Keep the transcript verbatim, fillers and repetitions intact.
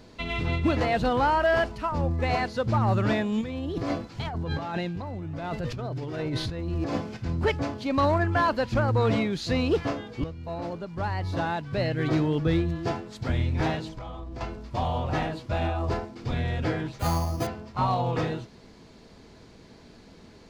Well, there's a lot of talk that's a bothering me. Everybody moaning about the trouble they see. Quit you moaning about the trouble you see. Look for the bright side, better you'll be. Spring has sprung, fall has fell, winter's gone, all is